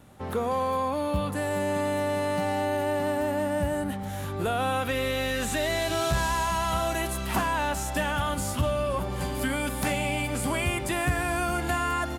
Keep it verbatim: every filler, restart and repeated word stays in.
golden. Love isn't loud, it's passed down slow through things we do not